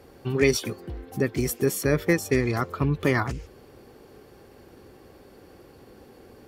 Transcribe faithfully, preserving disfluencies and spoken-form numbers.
ratio, that is the surface area compared